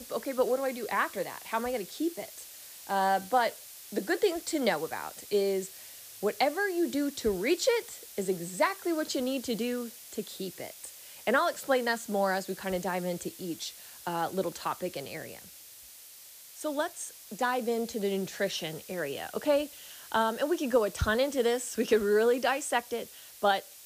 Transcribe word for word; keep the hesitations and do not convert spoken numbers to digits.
okay, but what do I do after that? How am I going to keep it? Uh, but the good thing to know about is whatever you do to reach it is exactly what you need to do to keep it. And I'll explain this more as we kind of dive into each uh, little topic and area. So let's dive into the nutrition area, okay? Um, and we could go a ton into this. We could really dissect it, but